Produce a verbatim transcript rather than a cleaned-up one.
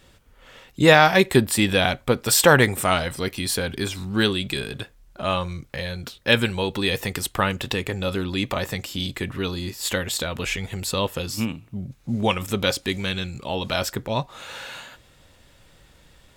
Yeah, I could see that, but the starting five, like you said, is really good. Um, and Evan Mobley, I think, is primed to take another leap. I think he could really start establishing himself as mm. one of the best big men in all of basketball.